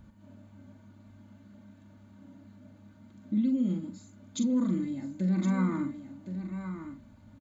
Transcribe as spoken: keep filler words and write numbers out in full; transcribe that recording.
люмус черная дыра